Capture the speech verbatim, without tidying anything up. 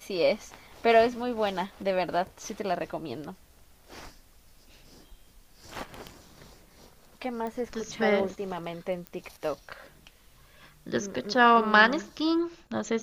Sí es, pero es muy buena, de verdad, sí te la recomiendo. ¿Qué más he escuchado Después, últimamente en TikTok? Yo he escuchado Mm, mm, mm. Maneskin, no sé